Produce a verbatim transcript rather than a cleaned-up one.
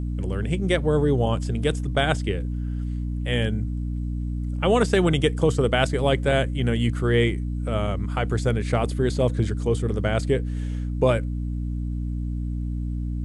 going to learn. He can get wherever he wants, and he gets the basket. And I want to say when you get close to the basket like that, you know, you create um, high percentage shots for yourself because you're closer to the basket. But